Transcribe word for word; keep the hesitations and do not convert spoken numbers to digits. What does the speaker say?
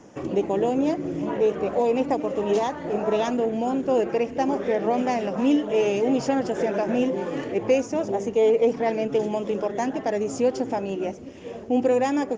de Colonia, este, o en esta oportunidad entregando un monto de préstamos que ronda en los mil, eh, un millón ochocientos mil pesos, así que es realmente un monto importante para dieciocho familias. Un programa que